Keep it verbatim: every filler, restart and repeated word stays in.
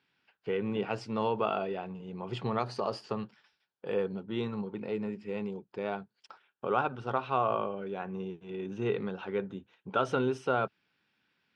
فاهمني؟ حاسس ان هو بقى يعني ما فيش منافسة اصلا آه، ما بينه وما بين اي نادي تاني وبتاع. فالواحد بصراحة يعني زهق من الحاجات دي. انت اصلا لسه